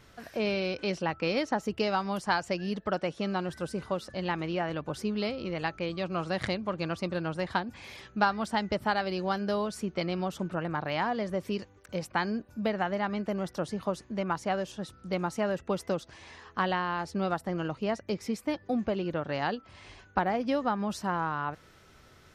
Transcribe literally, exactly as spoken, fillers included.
Eh, es la que es, así que vamos a seguir protegiendo a nuestros hijos en la medida de lo posible y de la que ellos nos dejen, porque no siempre nos dejan. Vamos a empezar averiguando si tenemos un problema real, es decir, ¿están verdaderamente nuestros hijos demasiado, demasiado expuestos a las nuevas tecnologías? ¿Existe un peligro real? Para ello vamos a